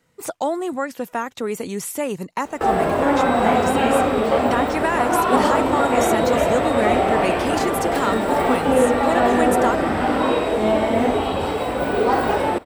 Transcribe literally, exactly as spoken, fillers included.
It only works with factories that use safe and ethical manufacturing practices. Pack your bags with high-quality essentials you'll be wearing for vacations to come with Quince. Go to quince dot com.